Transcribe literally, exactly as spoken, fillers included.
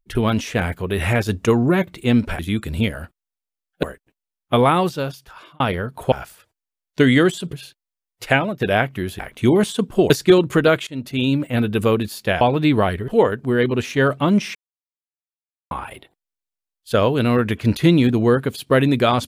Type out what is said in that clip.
to Unshackled, it has a direct impact, as you can hear. It allows us to hire quaff. Through your support, talented actors, your support, a skilled production team, and a devoted staff, quality writer support, we're able to share Unshackled. So, in order to continue the work of spreading the gospel,